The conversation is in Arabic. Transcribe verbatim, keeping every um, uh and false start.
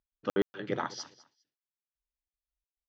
طريقة كده على السريع.